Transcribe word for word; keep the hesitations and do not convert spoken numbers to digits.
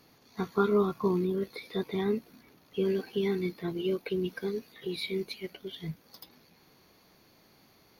Nafarroako Unibertsitatean Biologian eta Biokimikan lizentziatu zen.